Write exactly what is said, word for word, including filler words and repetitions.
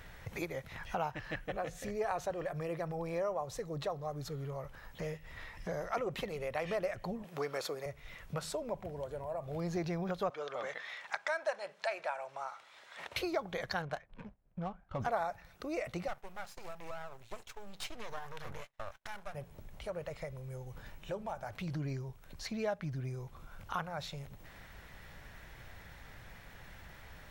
သိတယ်ဟာလားအဲ့စီးရီးယားအဆက်တို့လည်းအမေရိကန်မဝင်ရတော့ပါဘူးစစ်ကိုကြောက်သွားပြီဆိုပြီးတော့လေအဲ့လိုဖြစ်နေတယ်ဒါပေမဲ့လည်းအခုဝင်မယ်ဆိုရင်လည်းမစုံမပူတော့ကျွန်တော်ကတော့မဝင်စေချင်ဘူးဆိုတော့ပြောသလိုပဲအကန့်အသတ်နဲ့တိုက်တာတော့မှထိရောက်တဲ့အကန့်အသတ်နော်အဲ့ဒါသူရဲ့အဓိကပုံမှန်စီဝန်တွေကရုပ်ချုံချင်းနေတာလို့တဲ့ကန့်ပတ်နဲ့ထိရောက်တဲ့တိုက်ခိုက်မှုမျိုးကိုလုံးဝသာပြည်သူတွေကိုစီးရီးယားပြည်သူတွေကိုအာဏာရှင်